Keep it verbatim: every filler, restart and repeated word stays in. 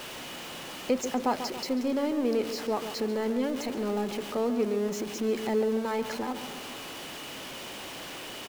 It's about twenty-nine minutes walk to Nanyang Technological University Alumni Club.